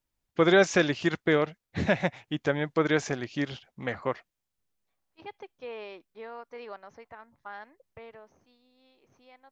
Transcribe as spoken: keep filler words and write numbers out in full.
Podrías elegir peor y también podrías elegir mejor. Fíjate que yo te digo, no soy tan fan, pero sí, sí he notado